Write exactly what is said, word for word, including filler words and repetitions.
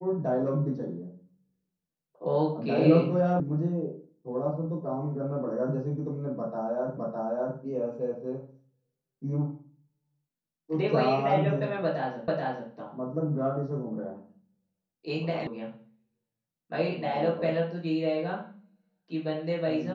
वो डायलॉग भी चाहिए। और ओके। डायलॉग तो यार मुझे थोड़ा सा तो काम करना पड़ेगा, जैसे कि तुमने बताया कि ऐसे ऐसे कि वो देखो एक चांद डायलॉग तो मैं बता सकता हूँ। मतलब गाड़ी से घूम रहे हैं। एक डायलॉग हो गया भाई। बताओ डायलॉग, बताओ। पहला तो यही रहेगा कि वंदे भाई हाँ।